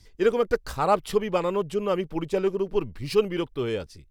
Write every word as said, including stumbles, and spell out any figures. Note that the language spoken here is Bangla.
এরকম একটা খারাপ ছবি বানানোর জন্য আমি পরিচালকের ওপর ভীষণ বিরক্ত হয়ে আছি।